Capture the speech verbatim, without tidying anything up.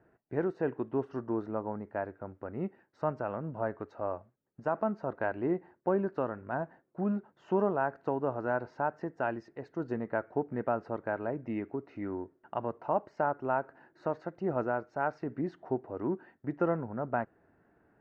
भेरुसेलको दोस्रो डोज लगाउने कार्यक्रम पनि सञ्चालन भएको छ। जापान सरकारले पहिलो चरणमा कुल सोह्र लाख चौध हजार सात सय चालिस एस्ट्रोजेनेका खोप नेपाल सरकारलाई दिएको थियो। अब थप सात लाख सडसठी हजार चार सय बीस खोपहरू वितरण हुन बाँकी